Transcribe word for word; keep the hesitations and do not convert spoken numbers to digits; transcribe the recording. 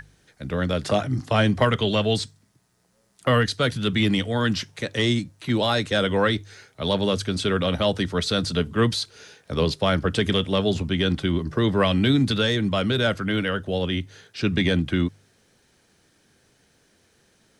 And during that time, fine particle levels are expected to be in the orange A Q I category, a level that's considered unhealthy for sensitive groups. And those fine particulate levels will begin to improve around noon today, and by mid-afternoon, air quality should begin to